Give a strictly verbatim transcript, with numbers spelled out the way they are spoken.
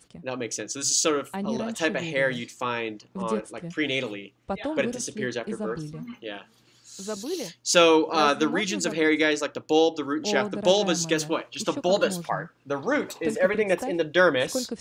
That makes sense. So this is sort of a, a type of hair you'd find on, like prenatally, but it disappears after birth. Yeah. So uh, the regions of hair, you guys, like the bulb, the root, and shaft. The bulb is, guess what? Just the bulbous part. The root is everything that's in the dermis.